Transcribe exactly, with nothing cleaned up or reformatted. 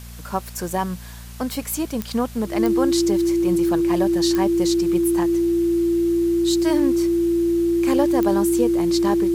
den Kopf zusammen und fixiert den Knoten mit einem Buntstift, den sie von Carlottas Schreibtisch stibitzt hat. Stimmt. Carlotta balanciert einen Stapel